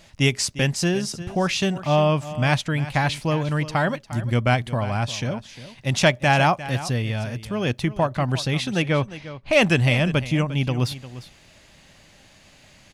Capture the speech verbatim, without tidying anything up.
The expenses portion of mastering cash flow in retirement, you can go back to our last show and check that out. It's a uh, it's really a two-part conversation. They go hand in hand, but you don't need to listen.